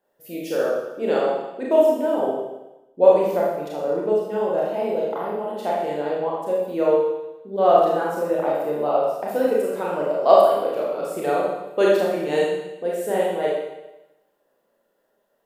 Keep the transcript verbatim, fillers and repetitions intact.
future, you know, we both know what we expect from each other. We both know that, hey, like, I want to check in, I want to feel loved, and that's the way that I feel loved. I feel like it's a kind of like a love language almost, you know? Like checking in, like saying like,